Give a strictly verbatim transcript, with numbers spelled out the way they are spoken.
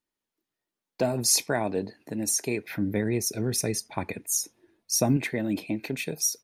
Doves sprouted, then escaped from various oversized pockets, some trailing handkerchiefs